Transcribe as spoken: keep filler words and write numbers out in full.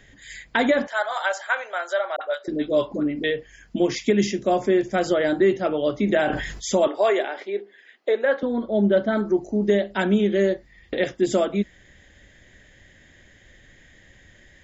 اگر تنها از همین منظرم البته نگاه کنیم به مشکل شکاف فزاینده طبقاتی در سالهای اخیر، علت اون عمدتاً رکود عمیق اقتصادی